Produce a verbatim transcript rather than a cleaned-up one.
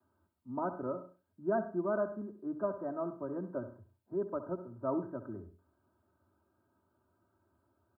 मात्र या शिवारातील एका कॅनॉलपर्यंतच हे पथक जाऊ शकले.